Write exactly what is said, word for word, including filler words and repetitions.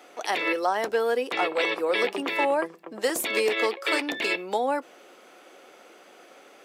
and reliability are what you're looking for, this vehicle couldn't be more